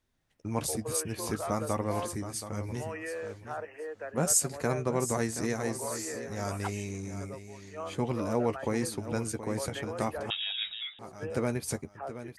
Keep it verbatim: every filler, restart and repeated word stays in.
المرسيدس نفسي يبقى عندي عربية مرسيدس، فاهمني؟ بس الكلام ده برضو عايز ايه، عايز يعني شغل الاول كويس وبلانز كويس عشان تعرف. انت بقى نفسك انت بقى